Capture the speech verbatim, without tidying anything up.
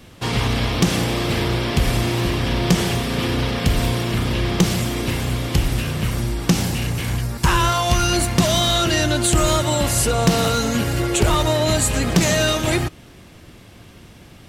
Son, trouble is the game we